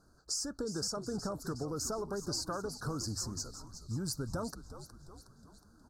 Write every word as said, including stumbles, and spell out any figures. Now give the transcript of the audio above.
Sip into something comfortable to celebrate the start of cozy season. Use the Dunk